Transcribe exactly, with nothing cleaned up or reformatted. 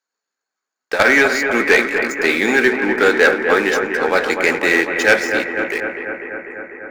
Darius Dudek ist der jüngere Bruder der polnischen Torwartlegende Jerzy Dudek.